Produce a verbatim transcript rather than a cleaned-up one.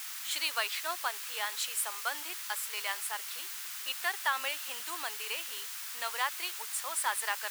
श्री वैष्णव पंथीयांशी संबंधित असलेल्यांसारखी इतर तामिळ हिंदू मंदिरेही नवरात्री उत्सव साजरा करतात।